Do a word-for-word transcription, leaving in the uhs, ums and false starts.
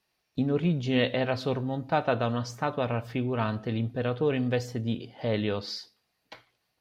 In origine era sormontata da una statua raffigurante l'imperatore in veste di Helios.